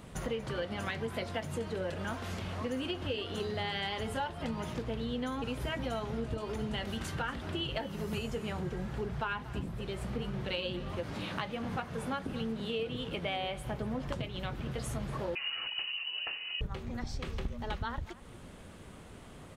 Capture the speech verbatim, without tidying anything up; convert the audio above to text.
Tre giorni ormai, questo è il terzo giorno. Devo dire che il resort è molto carino. Ieri sera abbiamo avuto un beach party e oggi pomeriggio abbiamo avuto un pool party stile spring break. Abbiamo fatto snorkeling ieri ed è stato molto carino a Peterson Cove. Siamo appena scesi dalla barca.